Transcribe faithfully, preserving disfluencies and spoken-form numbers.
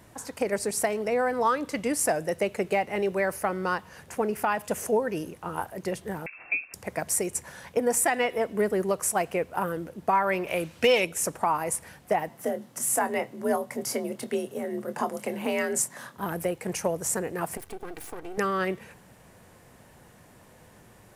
Investigators are saying they are in line to do so, that they could get anywhere from uh, twenty-five to forty uh, additional pickup seats. In the Senate, it really looks like it, um, barring a big surprise, that the Senate will continue to be in Republican hands. Uh, they control the Senate now fifty-one to forty-nine.